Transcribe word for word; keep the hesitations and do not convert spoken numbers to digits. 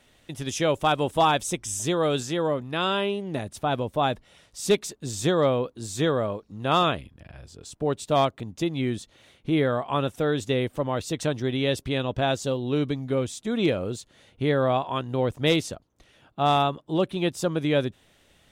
Into the show, five oh five, six thousand nine. That's five oh five, six thousand nine. As a Sports Talk continues here on a Thursday from our six hundred E S P N El Paso Lube and Go studios here uh, on North Mesa. Um, looking at some of the other